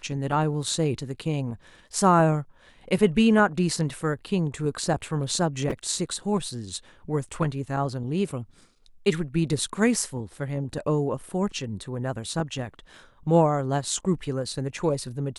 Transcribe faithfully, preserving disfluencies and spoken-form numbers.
that I will say to the king, Sire, if it be not decent for a king to accept from a subject six horses worth twenty thousand livres, it would be disgraceful for him to owe a fortune to another subject, more or less scrupulous in the choice of the material